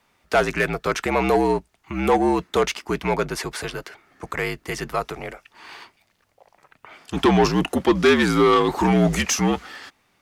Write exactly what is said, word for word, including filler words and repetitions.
тази гледна точка има много, много точки, които могат да се обсъждат покрай тези два турнира. И то може би от Купа Дейвис, да, хронологично.